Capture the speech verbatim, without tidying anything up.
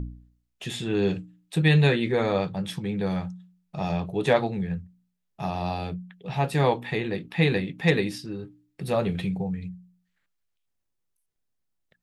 就是这边的一个蛮出名的呃国家公园啊、它叫佩雷佩雷佩雷斯，不知道你有听过没？